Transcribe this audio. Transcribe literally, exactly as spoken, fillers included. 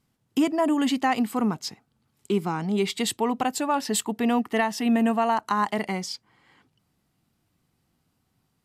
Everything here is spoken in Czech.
Jedna důležitá informace. Ivan ještě spolupracoval se skupinou, která se jmenovala A R S.